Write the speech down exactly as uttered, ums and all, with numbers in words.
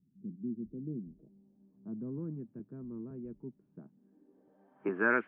це дуже тоненька, а долоня така мала, як у пса. І зараз